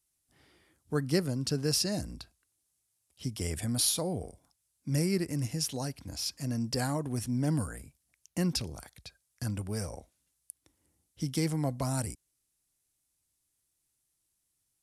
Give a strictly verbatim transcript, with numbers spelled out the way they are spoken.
were given to this end. He gave him a soul, made in his likeness and endowed with memory, intellect, and will. He gave him a body